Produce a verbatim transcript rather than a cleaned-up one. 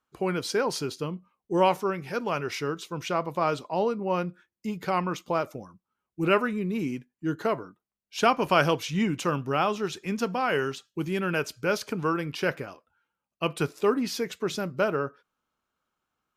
point of sale system, we're offering Headliner shirts from Shopify's all-in-one e-commerce platform. Whatever you need, you're covered. Shopify helps you turn browsers into buyers with the internet's best converting checkout. Up to thirty-six percent better